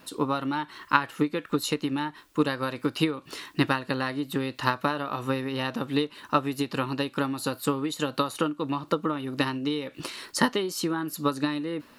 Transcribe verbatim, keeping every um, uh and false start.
ओभरमा आठ विकेटको क्षतिमा पूरा गरेको थियो। नेपालका लागि जोय थापा र अभय यादवले अभिजित रहँदै क्रमशः चौबिस र दस रनको महत्त्वपूर्ण योगदान दिए। साथै शिवांश बजगाईले